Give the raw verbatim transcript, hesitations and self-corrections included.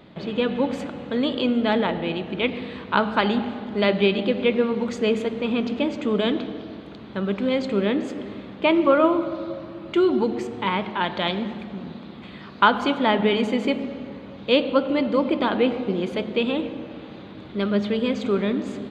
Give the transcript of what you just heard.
ठीक है, books only in the library period, आप खाली लाइब्रेरी के पीरियड में वो बुक्स ले सकते हैं। ठीक है, स्टूडेंट नंबर टू है students can borrow to books at a time, आप सिर्फ लाइब्रेरी से सिर्फ एक वक्त में दो किताबें ले सकते हैं। नंबर थ्री है स्टूडेंट्स